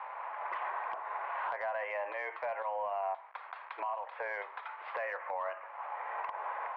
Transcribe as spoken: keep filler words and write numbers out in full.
I got a, a new Federal uh, Model two stator for it.